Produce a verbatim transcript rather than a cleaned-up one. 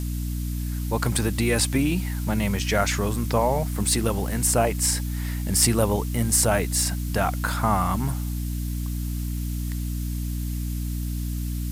Welcome to the D S B. My name is Josh Rosenthal from Sea Level Insights and sea level insights dot com.